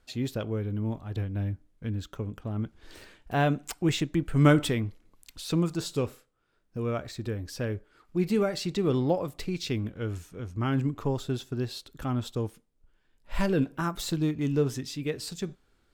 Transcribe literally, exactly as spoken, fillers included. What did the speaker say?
to use that word anymore, I don't know, in this current climate. Um, we should be promoting some of the stuff that we're actually doing. So we do actually do a lot of teaching of, of management courses for this kind of stuff. Helen absolutely loves it. She gets such a